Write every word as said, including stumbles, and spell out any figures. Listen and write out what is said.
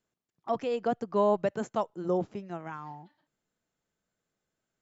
okay got to go better stop loafing around